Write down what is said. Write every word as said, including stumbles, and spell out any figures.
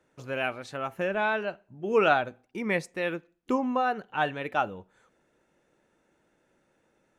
de la Reserva Federal, Bullard y Mester tumban al mercado.